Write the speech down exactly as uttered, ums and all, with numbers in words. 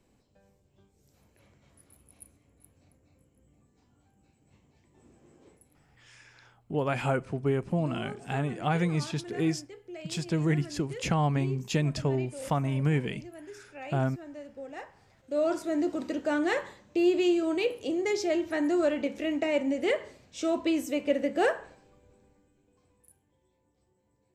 What they hope will be a porno, and it, I think it's just it's just a really sort of charming, gentle, funny movie. Um, doors வந்து கொடுத்திருக்காங்க. T V unit இந்த shelf வந்து ஒரு டிஃபரண்டா இருந்தது. Show piece வைக்கிறதுக்கு.